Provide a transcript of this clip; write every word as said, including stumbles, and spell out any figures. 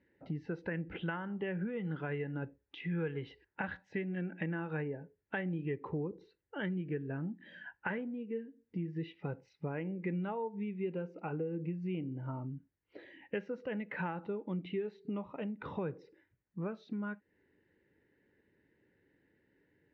Dies ist ein Plan der Höhlenreihe, natürlich. achtzehn in einer Reihe. Einige kurz, einige lang, einige, die sich verzweigen, genau wie wir das alle gesehen haben. Es ist eine Karte und hier ist noch ein Kreuz. Was mag